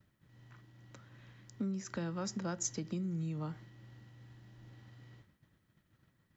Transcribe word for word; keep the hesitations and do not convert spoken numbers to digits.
низкая ваз двадцать один нива